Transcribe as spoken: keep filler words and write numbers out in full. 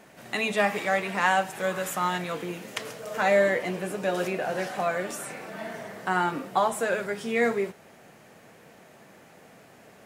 Any jacket you already have, throw this on. You'll be higher in visibility to other cars. Um, also over here, we've